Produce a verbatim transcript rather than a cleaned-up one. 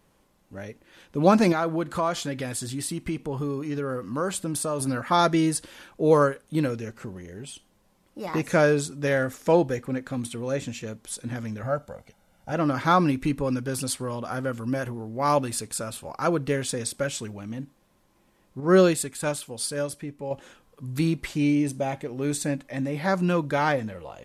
right? The one thing I would caution against is you see people who either immerse themselves in their hobbies or, you know, their careers yes. because they're phobic when it comes to relationships and having their heart broken. I don't know how many people in the business world I've ever met who were wildly successful. I would dare say especially women. Really successful salespeople, V Ps back at Lucent, and they have no guy in their life.